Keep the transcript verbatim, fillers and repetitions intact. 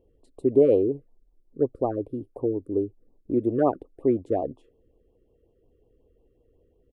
"Today," replied he coldly, "you do not prejudge."